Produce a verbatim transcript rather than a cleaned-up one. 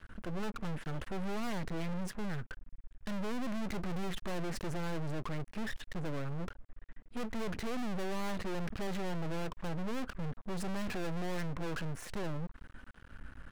The workman felt for variety in his work, and though the beauty produced by this desire was a great gift to the world, yet the obtaining variety and pleasure in the work by the workman was a matter of more importance still.